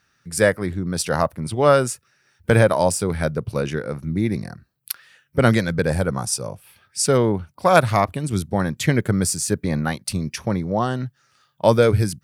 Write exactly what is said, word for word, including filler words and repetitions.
exactly who Mister Hopkins was, but had also had the pleasure of meeting him. But I'm getting a bit ahead of myself. So Clyde Hopkins was born in Tunica, Mississippi in nineteen twenty-one. Although his